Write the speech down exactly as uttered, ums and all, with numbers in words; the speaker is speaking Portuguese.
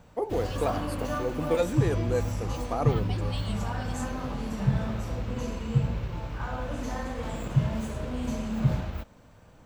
Como é claro, você tá falando com um brasileiro, né? Parou, né?